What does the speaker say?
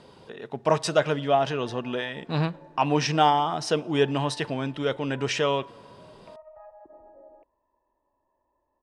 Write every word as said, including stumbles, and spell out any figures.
jako proč se takhle vývojáři rozhodli mm-hmm. a možná jsem u jednoho z těch momentů jako nedošel